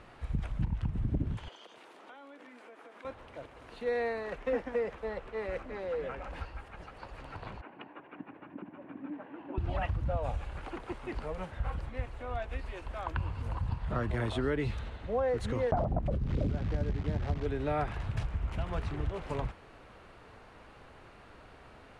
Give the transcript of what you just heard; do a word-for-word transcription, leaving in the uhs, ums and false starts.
Am prins de să văd că... Ce? Alright guys, you ready? Let's go. Back at it again, alhamdulillah.